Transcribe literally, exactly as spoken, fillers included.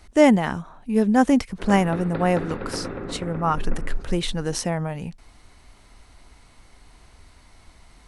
"There now, you have nothing to complain of in the way of looks," she remarked at the completion of the ceremony.